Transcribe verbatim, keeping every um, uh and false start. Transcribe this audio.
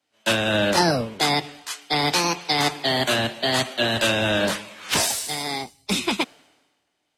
Oh. Uh, uh, uh, uh, uh, uh, uh.